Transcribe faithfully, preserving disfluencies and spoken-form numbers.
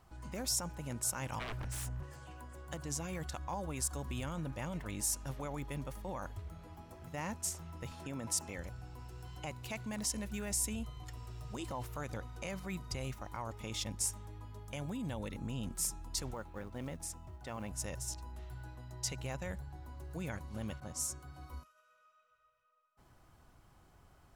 There's something inside all of us, a desire to always go beyond the boundaries of where we've been before. That's the human spirit. At Keck Medicine of U S C, we go further every day for our patients, and we know what it means to work where limits don't exist. Together, we are limitless.